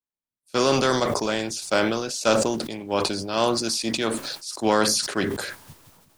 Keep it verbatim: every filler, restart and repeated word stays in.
Philander McLean's family settled in what is now the city of Squaws Creek.